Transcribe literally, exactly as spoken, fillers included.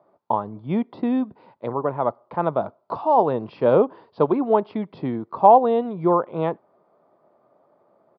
on YouTube, and we're going to have a kind of a call-in show. So we want you to call in your answer.